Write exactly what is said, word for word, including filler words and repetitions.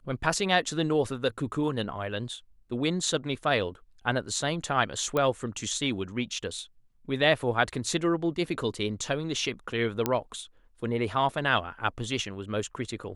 When passing out to the north of the Kerguelen Islands, the wind suddenly failed, and at the same time a swell from to seaward reached us. We therefore had considerable difficulty in towing the ship clear of the rocks. For nearly half an hour our position was most critical.